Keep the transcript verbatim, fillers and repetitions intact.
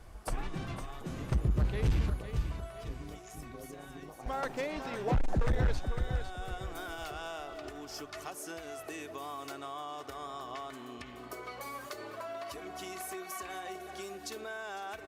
Marchese, Marchese, what careers, careers. Bu şüphesiz divane nadan. Kim ki sevse ikinci mert